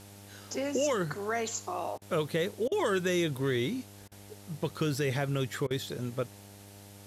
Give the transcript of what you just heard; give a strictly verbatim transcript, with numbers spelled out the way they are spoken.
Disgraceful. Or, okay, or they agree because they have no choice and but